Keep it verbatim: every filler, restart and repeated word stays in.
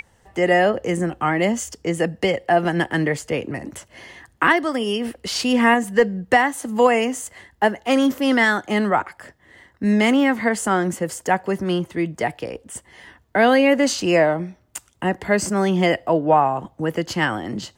Ditto is an artist is a bit of an understatement. I believe she has the best voice of any female in rock. Many of her songs have stuck with me through decades. Earlier this year, I personally hit a wall with a challenge.